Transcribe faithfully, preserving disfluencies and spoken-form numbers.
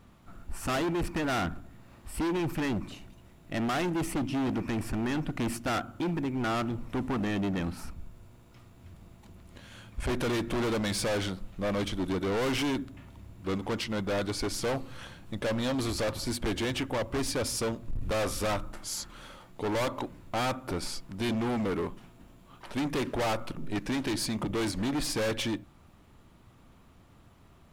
Saiba esperar. Siga em frente. É mais decidido o pensamento que está impregnado do poder de Deus. Feita a leitura da mensagem na noite do dia de hoje, dando continuidade à sessão, encaminhamos os atos de expediente com apreciação das atas. Coloco atas de número trinta e quatro e trinta e cinco, dois mil e sete